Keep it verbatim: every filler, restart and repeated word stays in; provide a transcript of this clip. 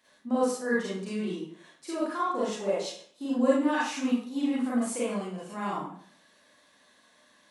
most urgent duty, to accomplish which he would not shrink even from assailing the throne.